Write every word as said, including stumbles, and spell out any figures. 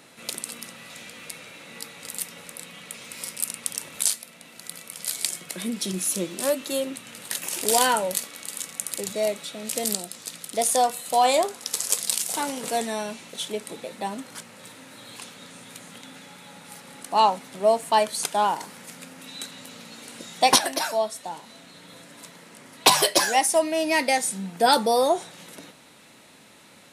Ginseng again. Wow, the champion. No, there's a foil. I'm gonna actually put that down. Wow, roll five star. Tekken four star. WrestleMania, that's double.